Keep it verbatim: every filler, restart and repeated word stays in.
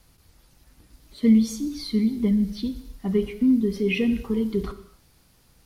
Celui-ci se lie d'amitié avec une de ses jeunes collègues de travail.